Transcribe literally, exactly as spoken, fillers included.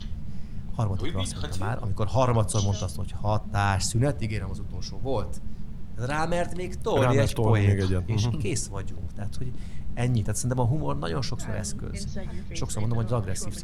Harmadikra azt mondta már, amikor harmadszor mondta azt, hogy hatásszünet, ígérem az utolsó volt. Rámert még tolni egy poént, és uh-huh. kész vagyunk. Tehát, hogy ennyi. Tehát szerintem a humor nagyon sokszor eszköz. Sokszor mondom, hogy az agresszív